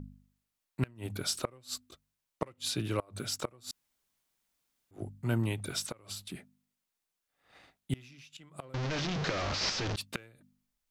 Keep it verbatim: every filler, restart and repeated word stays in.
Nemějte starost. Proč si děláte starost? Nemějte starosti. Ježíš tím ale neříká, seďte